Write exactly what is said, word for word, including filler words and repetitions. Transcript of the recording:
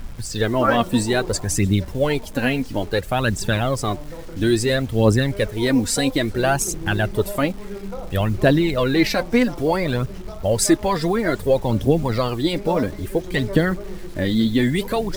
Si jamais on va en fusillade, parce que c'est des points qui traînent qui vont peut-être faire la différence entre deuxième, troisième, quatrième ou cinquième place à la toute fin. Puis on est allé, on l'a échappé le point, là. On ne sait pas jouer un trois contre trois. Moi, j'en reviens pas, là. Il faut que quelqu'un... Euh, il y a huit coachs